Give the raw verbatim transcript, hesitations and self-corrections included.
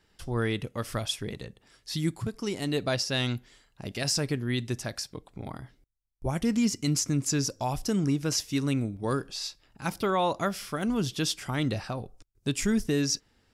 worried, or frustrated. So you quickly end it by saying, I guess I could read the textbook more. Why do these instances often leave us feeling worse? After all, our friend was just trying to help. The truth is,